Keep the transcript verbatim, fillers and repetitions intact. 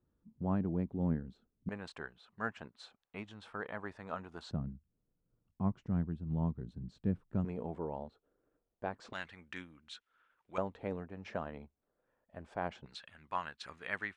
wide-awake lawyers, ministers, merchants, agents for everything under the sun, ox drivers and loggers in stiff, gummy overalls, back-slanting dudes, well-tailored and shiny, and fashions and bonnets of every